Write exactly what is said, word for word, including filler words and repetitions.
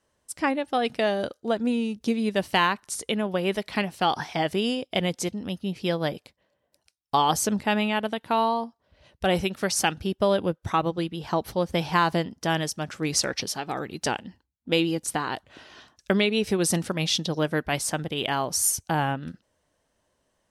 It's kind of like a, let me give you the facts in a way that kind of felt heavy, and it didn't make me feel like awesome coming out of the call. But I think for some people, it would probably be helpful if they haven't done as much research as I've already done. Maybe it's that. Or maybe if it was information delivered by somebody else. Um,